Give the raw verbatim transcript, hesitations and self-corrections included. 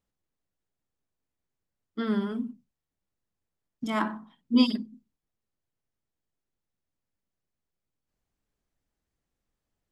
Mhm. Ja, nee.